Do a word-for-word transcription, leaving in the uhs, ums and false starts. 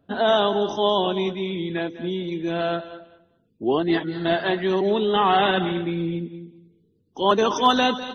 خالدين فيها ونعم أجر العاملين. قد خلت